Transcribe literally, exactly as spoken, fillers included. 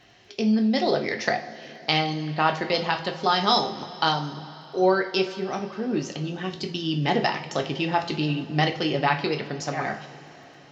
in the middle of your trip and God forbid have to fly home. Um, or if you're on a cruise and you have to be medevaced, like if you have to be medically evacuated from Yeah. somewhere,